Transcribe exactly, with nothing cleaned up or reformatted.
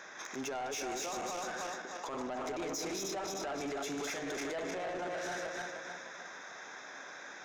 Già sceso, con batteria inserita da millecinquecento milliamperi